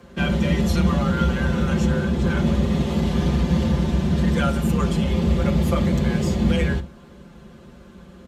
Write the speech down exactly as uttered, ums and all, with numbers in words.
Update somewhere around there, I'm not sure exactly. twenty fourteen, but I'm a fucking mess. Later.